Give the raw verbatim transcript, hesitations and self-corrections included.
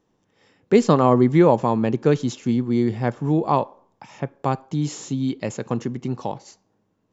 based on our review of our medical history we have ruled out Hepatitis C as a contributing cause